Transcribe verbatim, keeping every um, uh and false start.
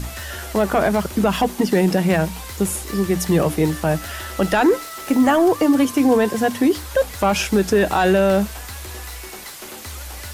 Und man kommt einfach überhaupt nicht mehr hinterher. Das, so geht's mir auf jeden Fall. Und dann, genau im richtigen Moment, ist natürlich das Waschmittel alle.